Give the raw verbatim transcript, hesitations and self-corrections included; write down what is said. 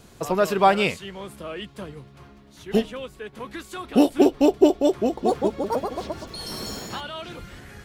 存在する場合におおおおおおおお